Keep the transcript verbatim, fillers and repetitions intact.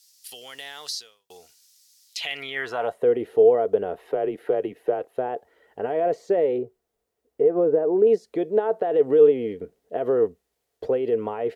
thirty-four now, so ten years out of thirty-four, I've been a fatty, fatty, fat, fat. And I gotta say, it was at least good. Not that it really ever played in my